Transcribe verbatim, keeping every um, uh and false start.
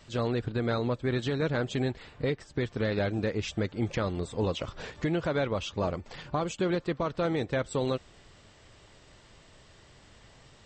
Canlı efirdə məlumat verəcəklər, həmçinin ekspert rəylərini də eşitmək imkanınız olacaq. Günün xəbər başlıqları. ABŞ Dövlət Departamenti həbs olunan